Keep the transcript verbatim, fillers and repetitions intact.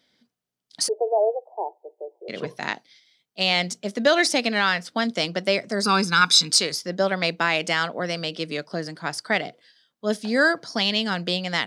So there's always a cost associated sure. with that. And if the builder's taking it on, it's one thing, but they, there's always an option too. So the builder may buy it down or they may give you a closing cost credit. Well, if you're planning on being in that